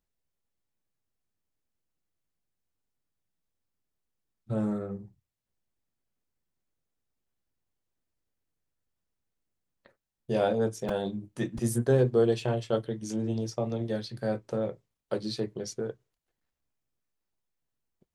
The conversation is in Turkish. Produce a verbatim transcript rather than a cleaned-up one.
Ha. Ya evet, yani di- dizide böyle şen şakrak izlediğin insanların gerçek hayatta acı çekmesi